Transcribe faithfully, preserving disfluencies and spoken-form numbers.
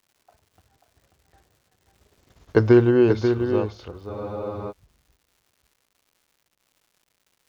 эдельвейс завтра